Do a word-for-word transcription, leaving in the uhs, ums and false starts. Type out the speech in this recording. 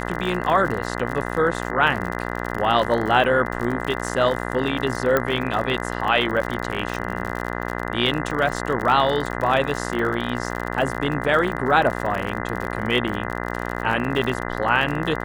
to be an artist of the first rank, while the latter proved itself fully deserving of its high reputation. The interest aroused by the series has been very gratifying to the committee, and it is planned